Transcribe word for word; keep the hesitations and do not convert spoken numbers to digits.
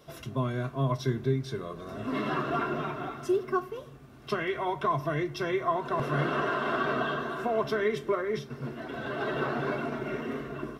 By uh, R two D two over there. Tea, coffee? Tea or coffee, tea or coffee. Four teas, please.